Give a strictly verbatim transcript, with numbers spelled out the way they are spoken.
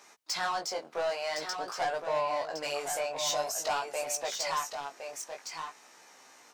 talented, brilliant, talented, incredible, brilliant, amazing, show-stopping, spectacular, spectacular.